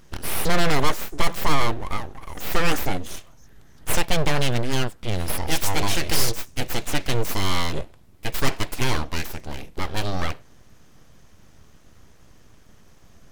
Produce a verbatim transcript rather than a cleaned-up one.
No, no, no, that's, that's, uh, uh sausage. Chicken don't even have penises. It's the chicken's, it's a chicken's, uh, it's like the tail, basically. That little, like,